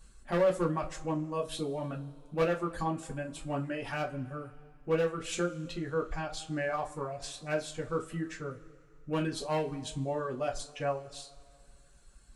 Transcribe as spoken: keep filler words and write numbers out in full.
However much one loves a woman, whatever confidence one may have in her, whatever certainty her past may offer us as to her future, one is always more or less jealous.